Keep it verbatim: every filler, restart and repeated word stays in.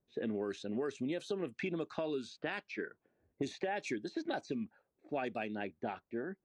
and worse and worse. When you have someone of Peter McCullough's stature, his stature, this is not some fly-by-night doctor.